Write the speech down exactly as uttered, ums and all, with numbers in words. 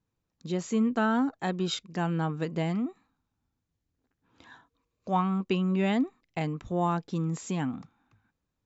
Jacintha Abisheganaden, Hwang Peng Yuan and Phua Kin Siang.